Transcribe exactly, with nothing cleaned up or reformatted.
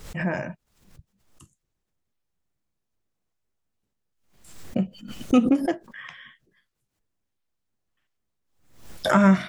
Ajá. Ah,